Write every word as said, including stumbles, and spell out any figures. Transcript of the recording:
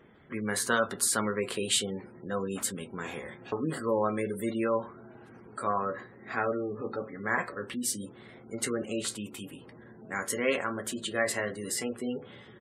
We messed up, it's summer vacation, no need to make my hair. A week ago I made a video called how to hook up your Mac or P C into an H D T V. Now today I'm going to teach you guys how to do the same thing